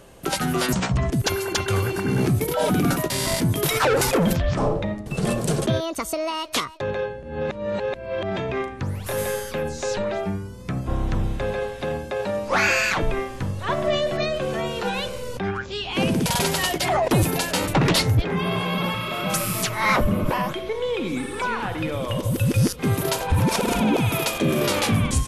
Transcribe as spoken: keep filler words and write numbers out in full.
Fantastic lekker. Mario.